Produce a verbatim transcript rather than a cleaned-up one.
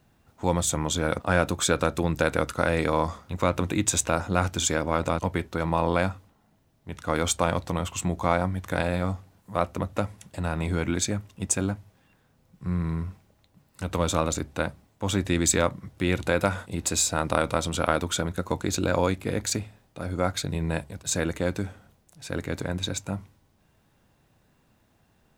huomasi semmoisia ajatuksia tai tunteita, jotka ei ole niin välttämättä itsestä lähtöisiä, vaan jotain opittuja malleja, mitkä on jostain ottanut joskus mukaan ja mitkä ei ole välttämättä enää niin hyödyllisiä itselle. Mm. Ja toisaalta sitten positiivisia piirteitä itsessään tai jotain semmoisia ajatuksia, mitkä koki silleen oikeaksi tai hyväksi, niin ne selkeytyi, selkeytyi entisestään.